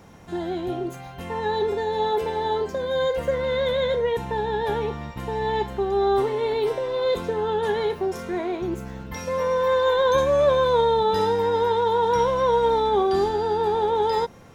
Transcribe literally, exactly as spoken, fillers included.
plains, and the mountains in reply, echoing the joyful strains.